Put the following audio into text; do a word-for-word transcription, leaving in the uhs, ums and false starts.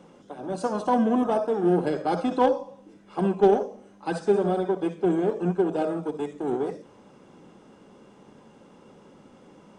तो मैं समझता हूँ मूल बातें वो है। बाकी तो हमको आज के जमाने को देखते हुए, उनके उदाहरण को देखते हुए